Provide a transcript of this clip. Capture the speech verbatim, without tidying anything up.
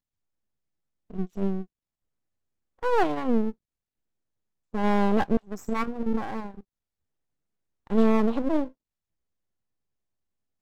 انتي اه يعني فلا مش بسمعهم بقى. انا بحب